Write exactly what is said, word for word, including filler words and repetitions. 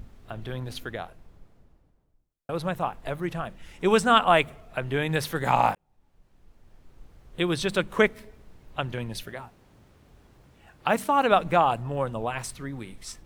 I'm doing this for God. That was my thought every time. It was not like, I'm doing this for God. It was just a quick, I'm doing this for God. I thought about God more in the last three weeks